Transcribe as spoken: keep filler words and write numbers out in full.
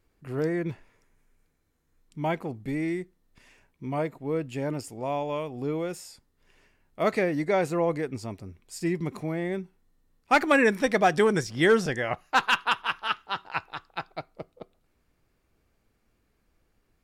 Green, Michael B., Mike Wood, Janice Lala, Lewis. Okay, you guys are all getting something. Steve McQueen. How come I didn't think about doing this years ago?